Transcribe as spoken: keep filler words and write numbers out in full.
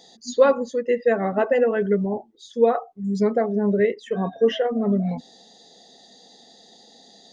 Soit vous souhaitez faire un rappel au règlement, soit vous interviendrez sur un prochain amendement.